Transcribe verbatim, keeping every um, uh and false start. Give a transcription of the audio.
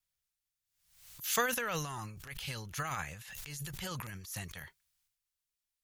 Further along Brick Hill Drive is the Pilgrim Center.